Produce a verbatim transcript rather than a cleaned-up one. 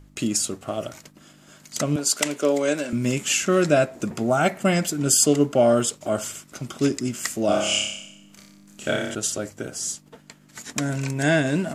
piece or product. So I'm just going to go in and make sure that the black ramps and the silver bars are f completely flush. Okay, just like this. And then